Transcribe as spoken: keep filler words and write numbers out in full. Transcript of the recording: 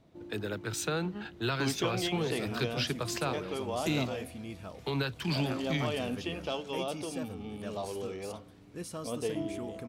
Aide à la personne, la restauration est très touchée par cela. Et on a toujours eu